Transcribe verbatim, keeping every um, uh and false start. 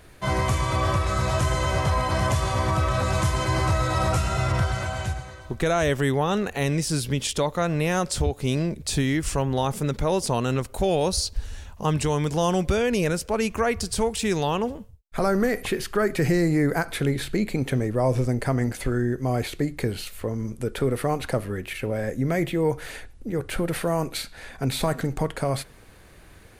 Well, g'day everyone, and this is Mitch Stocker now talking to you from Life in the Peloton, and of course I'm joined with Lionel Birnie, and it's bloody great to talk to you, Lionel. Hello Mitch, it's great to hear you actually speaking to me rather than coming through my speakers from the Tour de France coverage where you made your your Tour de France and cycling podcast.